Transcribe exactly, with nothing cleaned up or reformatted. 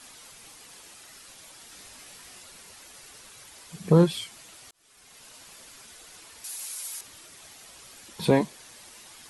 Pois. Sim.